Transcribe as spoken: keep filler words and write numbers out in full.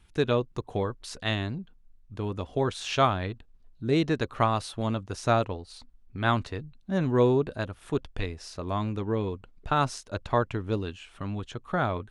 lifted out the corpse and, though the horse shied, laid it across one of the saddles, mounted, and rode at a foot pace along the road, past a Tartar village from which a crowd